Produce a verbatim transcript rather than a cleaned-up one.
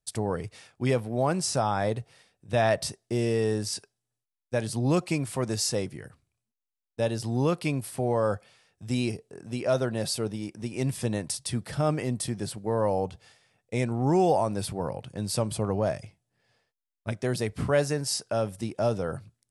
story. We have one side that is that is looking for the Savior, that is looking for the the otherness or the the infinite to come into this world and rule on this world in some sort of way. Like there's a presence of the other